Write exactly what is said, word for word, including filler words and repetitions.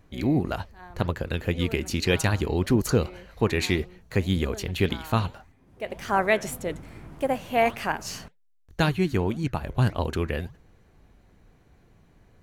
遗物了，他们可能可以给汽车加油注册，或者是可以有钱去理发了。Get the car registered, get a haircut. 大约有一百万澳洲人